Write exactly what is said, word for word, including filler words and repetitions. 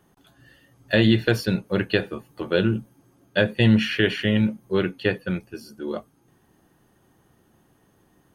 Ay ifassen ur kkateɣ ṭṭbel, a timeccacin ur kkatemt zzedwa.